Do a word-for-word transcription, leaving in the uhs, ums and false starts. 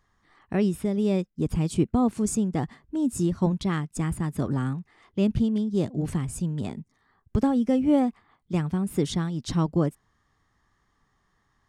而以色列也采取报复性的密集轰炸加萨走廊，连平民也无法幸免。不到一个月，两方死伤已超过